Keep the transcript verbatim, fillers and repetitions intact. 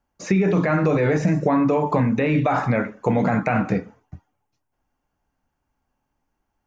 Sigue tocando de vez en cuando con Dave Wagner como cantante.